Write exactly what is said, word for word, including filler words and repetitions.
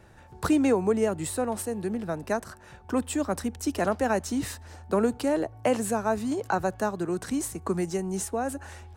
Primée au Molière du Seul en scène deux mille vingt-quatre, clôture un triptyque à l'impératif dans lequel Elsa Ravi, avatar de l'autrice et comédienne niçoise,